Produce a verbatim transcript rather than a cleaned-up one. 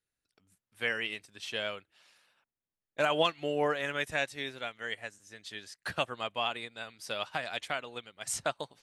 very into the show, and, and I want more anime tattoos, and I'm very hesitant to just cover my body in them, so I, I try to limit myself.